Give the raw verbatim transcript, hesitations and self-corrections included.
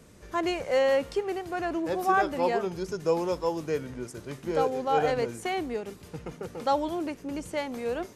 Hani e, kiminin böyle ruhu hepsine vardır ya. Hepsine kabulüm diyorsa davula kabul değilim diyorsa. Davula evet sevmiyorum. Davulun ritmini sevmiyorum.